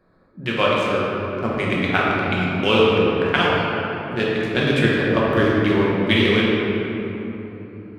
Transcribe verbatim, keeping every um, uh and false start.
device or company that you happen to be loyal to. How the expenditure to upgrade your video